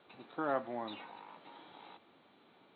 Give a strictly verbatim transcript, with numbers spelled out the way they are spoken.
The crab one.